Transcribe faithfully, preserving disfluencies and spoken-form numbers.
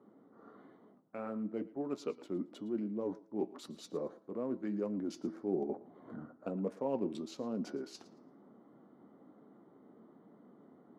And they brought us up to, to really love books and stuff, but I was the youngest of four, and my father was a scientist.